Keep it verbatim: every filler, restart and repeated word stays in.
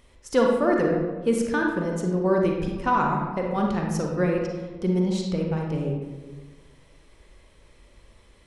Still further, his confidence in the worthy Picard, at one time so great, diminished day by day.